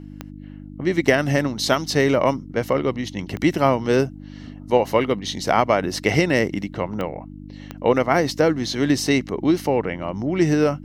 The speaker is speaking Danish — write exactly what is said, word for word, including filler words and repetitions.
Og vi vil gerne have nogle samtaler om, hvad folkeoplysningen kan bidrage med, hvor folkeoplysningsarbejdet skal hen af i de kommende år. Og undervejs der vil vi selvfølgelig se på udfordringer og muligheder,